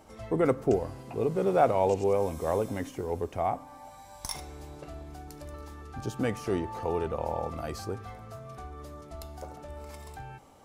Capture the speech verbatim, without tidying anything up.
We're going to pour a little bit of that olive oil and garlic mixture over top. Just make sure you coat it all nicely.